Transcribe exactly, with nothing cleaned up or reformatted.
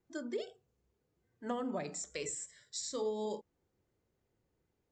the, the non-white space. So